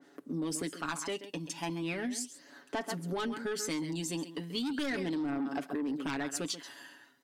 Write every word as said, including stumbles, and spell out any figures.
mostly plastic, in ten years, that's one person using the bare minimum of grooming products, which